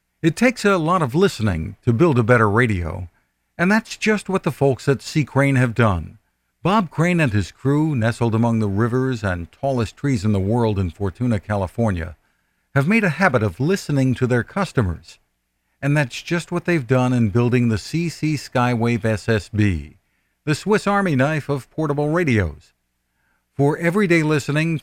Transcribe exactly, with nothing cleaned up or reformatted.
It takes a lot of listening to build a better radio, and that's just what the folks at C. Crane have done. Bob Crane and his crew, nestled among the rivers and tallest trees in the world in Fortuna, California, have made a habit of listening to their customers. And that's just what they've done in building the C C Skywave S S B, the Swiss Army knife of portable radios. For everyday listening,